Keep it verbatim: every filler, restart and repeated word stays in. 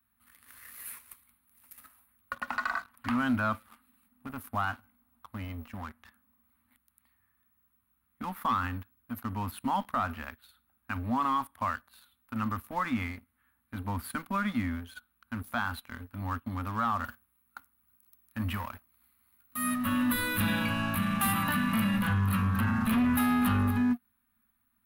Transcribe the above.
you end up with a flat, clean joint. You'll find that for both small projects and one-off parts, the number forty-eight is both simpler to use and faster than working with a router. Enjoy.